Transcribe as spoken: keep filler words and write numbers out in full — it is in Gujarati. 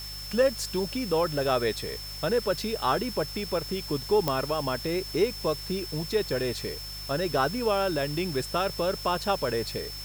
એથ્લેટ્સ ટૂંકી દોડ લગાવે છે અને પછી આડી પટ્ટી પરથી કૂદકો મારવા માટે એક પગથી ઊંચે ચડે છે અને ગાદીવાળા લેન્ડિંગ વિસ્તાર પર પાછા પડે છે.